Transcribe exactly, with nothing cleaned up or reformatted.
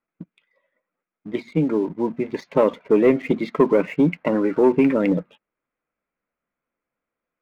This single would be the start of a lengthy discography and revolving line-up.